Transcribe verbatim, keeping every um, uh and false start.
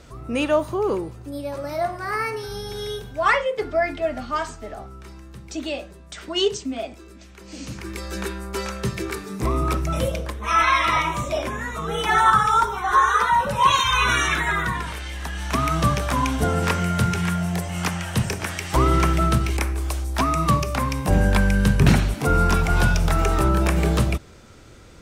Need a who? Need a little money. Why did the bird go to the hospital? To get treatment. We all fall down.